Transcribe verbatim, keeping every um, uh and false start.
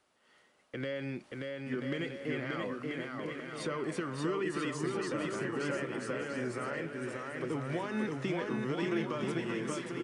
And then, and then your minute in hour, in hour. So it's a really, really simple design. But the one thing that really, really bugs me is